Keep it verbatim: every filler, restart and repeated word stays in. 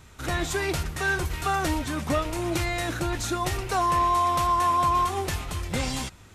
海水奔放着狂野和冲动。